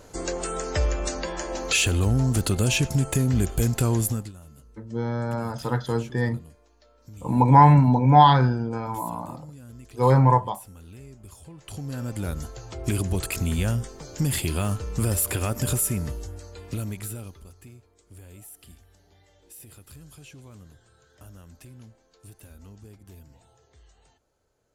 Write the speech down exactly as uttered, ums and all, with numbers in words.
שלום ותודה שפניתם לפנטהאוז נדל"ן. سألك سؤال تاني. مجموعة مجموعة الزوايا مربع בכל תחומי הנדל"ן, לרבות קנייה, מחירה והשכרת נכסים למגזר הפרטי והעסקי. שיחתכם חשובה לנו. אנא המתינו ותענו בהקדם.